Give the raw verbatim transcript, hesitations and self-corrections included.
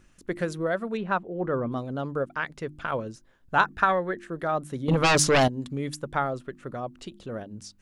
It's because wherever we have order among a number of active powers, that power which regards the universal end moves the powers which regard particular ends.